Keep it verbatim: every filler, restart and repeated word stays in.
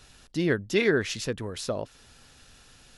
"Dear, dear," she said to herself.